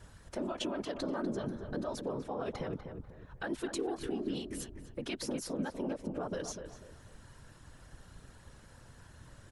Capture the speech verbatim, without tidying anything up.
Tim Roger went out to London, and Oswald followed him, and for two or three weeks, the Gibsons saw nothing of the brothers.